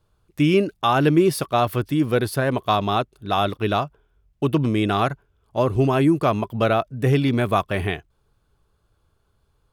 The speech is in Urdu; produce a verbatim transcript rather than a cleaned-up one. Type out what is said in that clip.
تین عالمی ثقافتی ورثہ مقامات لال قلعہ، قطب مینار اور ہمایوں کا مقبرہ دہلی میں واقع ہیں۔